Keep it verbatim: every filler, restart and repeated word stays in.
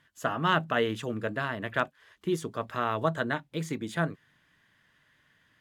สามารถไปชมกันได้นะครับที่สุขภาวัฒนะ Exhibition